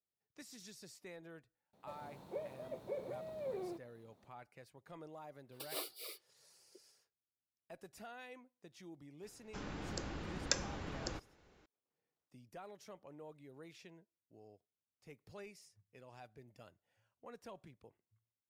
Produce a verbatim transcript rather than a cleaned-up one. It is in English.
This is just a standard I Am Rapaport Stereo podcast. We're coming live and direct. At the time that you will be listening to this podcast, the Donald Trump inauguration will take place. It'll have been done. I want to tell people,